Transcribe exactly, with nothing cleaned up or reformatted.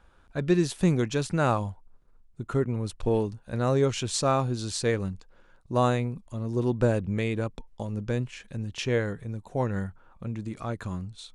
I bit his finger just now." The curtain was pulled, and Alyosha saw his assailant lying on a little bed made up on the bench and the chair in the corner under the icons.